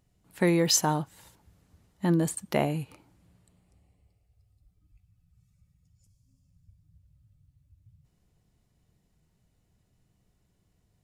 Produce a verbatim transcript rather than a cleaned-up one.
for yourself in this day.